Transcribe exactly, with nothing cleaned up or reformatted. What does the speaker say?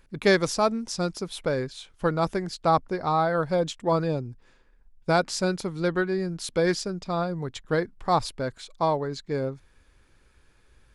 It gave a sudden sense of space, for nothing stopped the eye or hedged one in, that sense of liberty in space and time which great prospects always give.